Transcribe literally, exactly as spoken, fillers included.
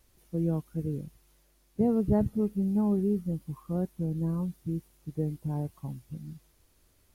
for your career. There was absolutely no reason for her to announce it to the entire company.